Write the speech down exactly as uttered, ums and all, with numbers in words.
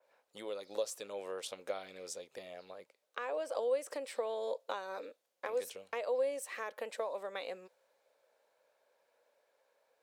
you were like lusting over some guy, and it was like, damn, like. I was always control. Um, I was. Control. I always had control over my. Em-